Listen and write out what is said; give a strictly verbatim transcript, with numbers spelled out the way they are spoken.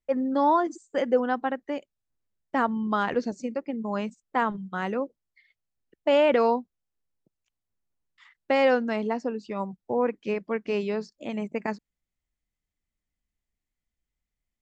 eh, no es de una parte tan malo, o sea, siento que no es tan malo, pero, pero no es la solución. ¿Por qué? Porque ellos en este caso